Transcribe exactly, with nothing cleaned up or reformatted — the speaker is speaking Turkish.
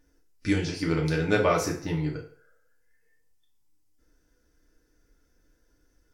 Bir önceki bölümlerinde bahsettiğim gibi.